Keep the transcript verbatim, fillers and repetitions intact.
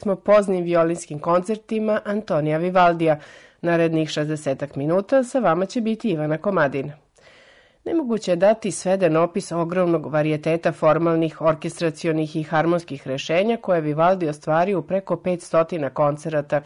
smo poznim violinskim koncertima Antonija Vivaldija. Narednih šezdesetak minuta sa vama će biti Ivana Komadin. Nemoguće je dati sveden opis ogromnog varijeteta formalnih, orkestracionih i harmonskih rešenja koje Vivaldi ostvario u preko petsto koncerata